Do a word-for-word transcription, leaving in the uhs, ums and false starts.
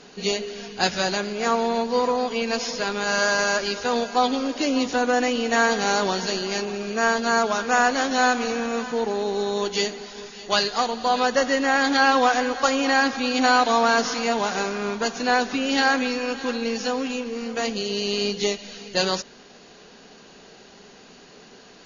أفلم ينظروا إلى السماء فوقهم كيف بنيناها وزيناها وما لها من فروج والأرض مددناها وألقينا فيها رواسي وأنبتنا فيها من كل زوج بهيج